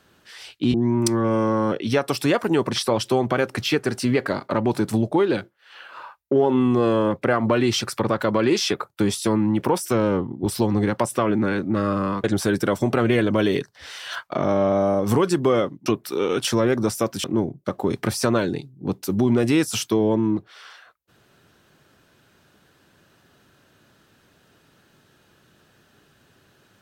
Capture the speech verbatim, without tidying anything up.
И э, я то, что я про него прочитал, что он порядка четверти века работает в «Лукойле». Он э, прям болельщик «Спартака», болельщик. То есть он не просто, условно говоря, поставлен на, на этим солитеров, он прям реально болеет. Э, вроде бы тут человек достаточно, ну, такой профессиональный. Вот будем надеяться, что он...